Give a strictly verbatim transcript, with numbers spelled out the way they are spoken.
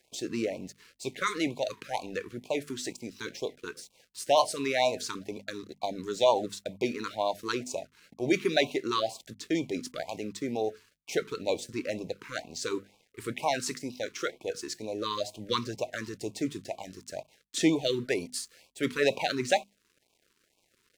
at the end. So currently we've got a pattern that if we play through sixteenth note triplets, starts on the A of something and um, resolves a beat and a half later. But we can make it last for two beats by adding two more triplet notes to the end of the pattern. So if we count sixteenth note triplets, it's going to last one to ta anta ta, two to ta anta ta, two whole beats. So we play the pattern exactly